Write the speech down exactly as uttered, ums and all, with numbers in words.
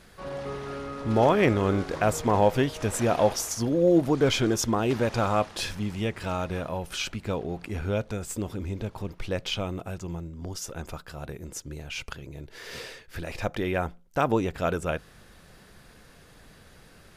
Moin und erstmal hoffe ich, dass ihr auch so wunderschönes Maiwetter habt, wie wir gerade auf Spiekeroog. Ihr hört das noch im Hintergrund plätschern, also man muss einfach gerade ins Meer springen. Vielleicht habt ihr ja, da wo ihr gerade seid,